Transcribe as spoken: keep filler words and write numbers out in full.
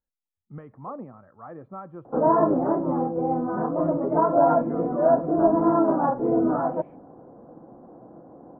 make money on it, right? It's not just the